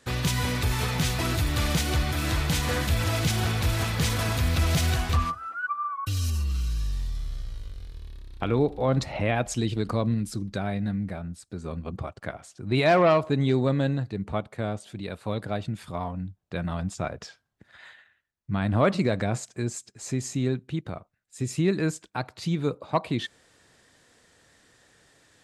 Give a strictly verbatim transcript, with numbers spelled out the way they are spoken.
Hallo und herzlich willkommen zu deinem ganz besonderen Podcast. The Era of the New Women, dem Podcast für die erfolgreichen Frauen der neuen Zeit. Mein heutiger Gast ist Cecile Pieper. Cecile ist aktive Hockey